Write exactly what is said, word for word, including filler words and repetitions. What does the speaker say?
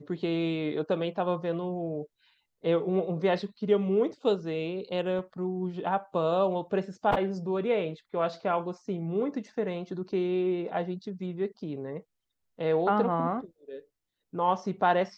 porque eu também estava vendo é, um, um viagem que eu queria muito fazer era para o Japão ou para esses países do Oriente, porque eu acho que é algo assim muito diferente do que a gente vive aqui, né? É outra Aham. cultura. Nossa, e parece